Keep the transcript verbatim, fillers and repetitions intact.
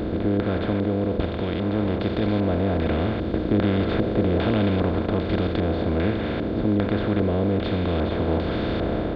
교회가 정경으로 받고 인정했기 때문만이 아니라 특별히 이 책들이 하나님으로부터 비롯되었음을 성령께서 우리 마음에 증거하시고